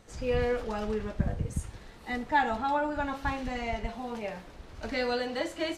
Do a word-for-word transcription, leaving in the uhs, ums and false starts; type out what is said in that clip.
here while we repair this. And Caro, how are we going to find the, the hole here? Okay, well in this case